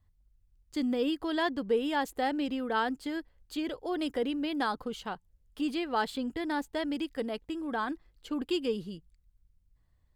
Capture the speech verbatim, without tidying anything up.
Chennai Cola Dubai आस्तै मेरी उड़ान च चिर होने करी में नाखुश हा की जे वाशिंगटन आस्तै मेरी कनैक्टिंग उड़ान छुड़की गेई ही।